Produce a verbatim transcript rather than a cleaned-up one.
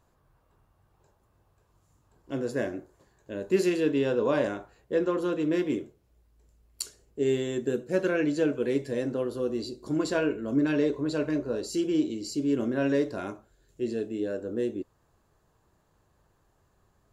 Understand? Uh, this is the other way, uh, and also the maybe uh, the Federal Reserve rate and also the commercial nominal rate, commercial bank uh, C B C B nominal rate uh, is uh, the uh, the maybe